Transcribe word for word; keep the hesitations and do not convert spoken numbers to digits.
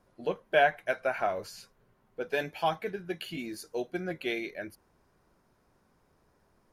looked back at the house, but then pocketed the keys, opened the gate, and